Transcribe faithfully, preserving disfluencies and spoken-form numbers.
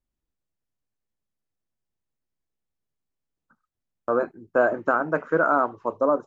طب انت انت عندك فرقة مفضلة